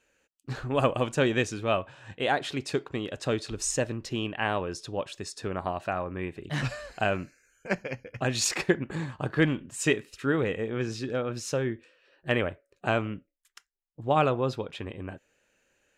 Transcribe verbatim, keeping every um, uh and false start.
Well, I'll tell you this as well. It actually took me a total of seventeen hours to watch this two and a half hour movie. Um, I just couldn't, I couldn't sit through it. It was, it was so, anyway, um, while I was watching it in that,